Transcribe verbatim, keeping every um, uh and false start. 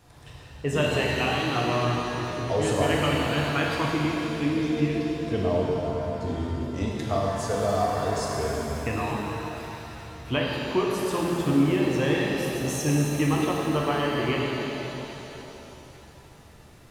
Ist halt sehr klein, aber außerhalb, glaube ich, halb so viel drin gespielt. Genau, die E K-Zeller Eisbären. Genau. Vielleicht kurz zum Turnier selbst. Es sind vier Mannschaften dabei.